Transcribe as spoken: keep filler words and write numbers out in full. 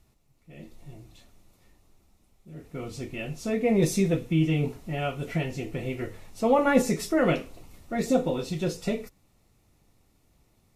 Okay, and there it goes again. So again, you see the beating of the transient behavior. So one nice experiment, very simple, is you just take